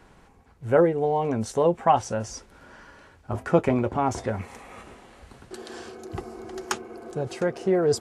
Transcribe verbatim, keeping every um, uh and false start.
very long and slow process of cooking the Posca. The trick here is